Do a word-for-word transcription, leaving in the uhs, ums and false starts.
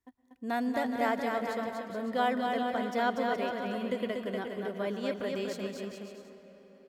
നന്ദ രാജവംശം ബംഗാൾ മുതൽ പഞ്ചാബ് വരെ നീണ്ടുകിടക്കുന്ന ഒരു വലിയ പ്രദേശം.